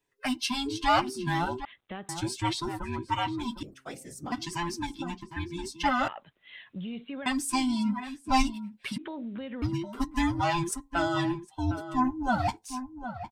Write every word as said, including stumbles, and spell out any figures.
I changed jobs, you know. That's too stressful for me, but I'm making twice as much as I was making at the previous job. Do you see what I'm saying? Like, people literally put their lives on hold for what?